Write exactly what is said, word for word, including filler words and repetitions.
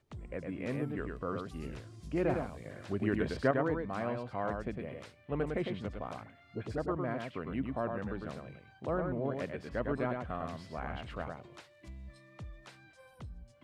At the end of your first year, get out there with your Discover It Miles card today. Limitations apply. Discover match for new card members only. Learn more at discover dot com slash travel.